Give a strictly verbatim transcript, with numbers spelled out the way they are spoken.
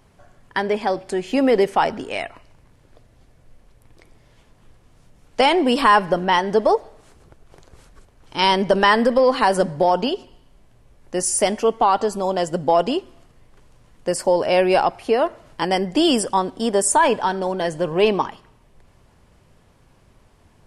and they help to humidify the air. Then we have the mandible, and the mandible has a body. This central part is known as the body, this whole area up here, and then these on either side are known as the rami.